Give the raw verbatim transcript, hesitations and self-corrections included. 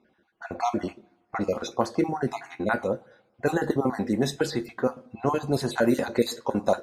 En canvi, per la resposta immunitària innata relativament inespecífica no és necessari aquest contacte.